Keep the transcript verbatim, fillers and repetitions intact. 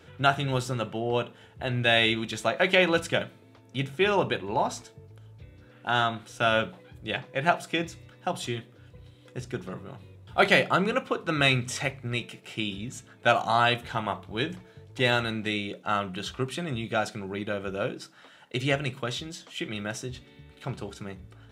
nothing was on the board, and they were just like, okay, let's go. You'd feel a bit lost. Um, so yeah, it helps kids, helps you. It's good for everyone. Okay, I'm gonna put the main technique keys that I've come up with down in the um, description, and you guys can read over those. If you have any questions, shoot me a message, come talk to me.